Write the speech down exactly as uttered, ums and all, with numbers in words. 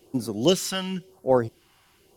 listen or